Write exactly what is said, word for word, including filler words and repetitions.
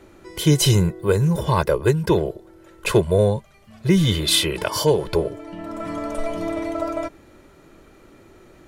贴近文化的温度，触摸历史的厚度。